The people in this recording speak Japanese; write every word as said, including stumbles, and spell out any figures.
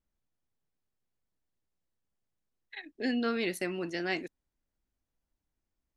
運動見る専門じゃないです。